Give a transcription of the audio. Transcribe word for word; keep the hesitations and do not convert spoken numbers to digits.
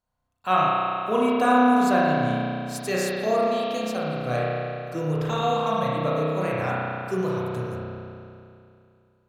आं अनिता मुरजानीनि स्टेज फ'रनि केन्सारनिफ्राय गोमोथाव हामनायनि बागै फरायना गोमोहाबदोंमोन।